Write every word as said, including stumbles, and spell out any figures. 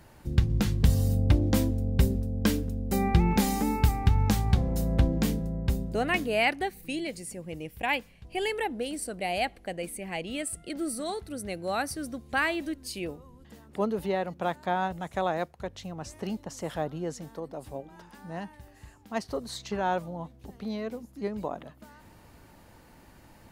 Dona Gerda, filha de seu René Frey, relembra bem sobre a época das serrarias e dos outros negócios do pai e do tio. Quando vieram para cá, naquela época tinha umas trinta serrarias em toda a volta, né? Mas todos tiravam o pinheiro e iam embora.